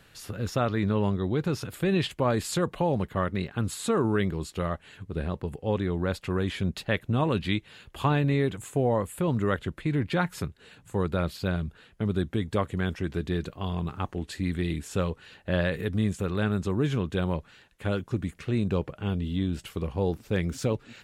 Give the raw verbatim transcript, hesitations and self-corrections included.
sadly no longer with us, finished by Sir Paul McCartney and Sir Ringo Starr with the help of audio restoration technology pioneered for film director Peter Jackson for that, um, remember the big documentary they did on Apple T V. So uh, it means that Lennon's original demo could be cleaned up and used for the whole thing. So